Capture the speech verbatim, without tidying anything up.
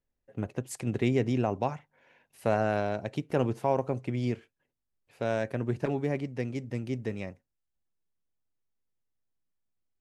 مكتبة اسكندرية دي اللي على البحر، فأكيد كانوا بيدفعوا رقم كبير، فكانوا بيهتموا بيها جدا جدا جدا يعني.